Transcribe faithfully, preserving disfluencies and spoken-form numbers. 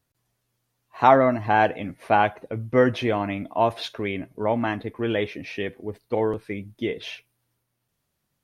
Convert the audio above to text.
Harron had in fact a burgeoning off-screen romantic relationship with Dorothy Gish.